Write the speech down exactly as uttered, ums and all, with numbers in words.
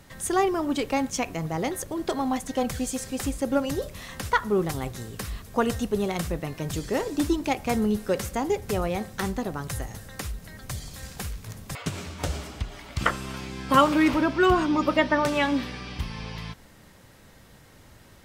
Selain mewujudkan check dan balance untuk memastikan krisis-krisis sebelum ini tak berulang lagi, kualiti penyelesaian perbankan juga ditingkatkan mengikut standard piawaian antarabangsa. Tahun dua ribu dua puluh merupakan tahun yang